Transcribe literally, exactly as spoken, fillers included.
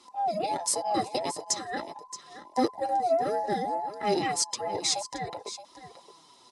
answered nothing at the time, but when I learned, I asked her where she'd been.